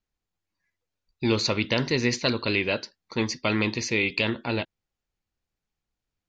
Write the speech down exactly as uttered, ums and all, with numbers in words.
Los habitantes de esta localidad principalmente se dedican a la agricultura.